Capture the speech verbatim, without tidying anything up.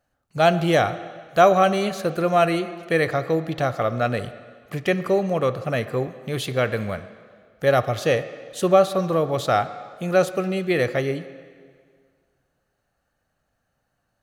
गांधीआ दावहानि सोद्रोमारि बेरेखाखौ बिथा खालामनानै ब्रिटेनखौ मदद होनायखौ नेवसिगारदोंमोन, बेराफारसे सुभाष चन्द्र बसआ इंराजफोरनि बेरेखायै